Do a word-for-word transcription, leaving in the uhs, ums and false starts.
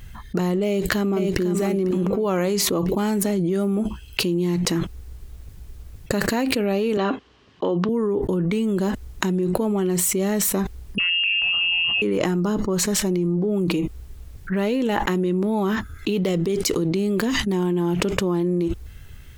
baadaye kama mpinzani mkuu wa rais wa kwanza Jomo Kenyatta. Kaka yake Raila, Oburu Odinga, amekuwa mwanasiasa ile ambapo sasa ni mbunge. Raila amemoa Ida Betty Odinga na wana watoto wanne.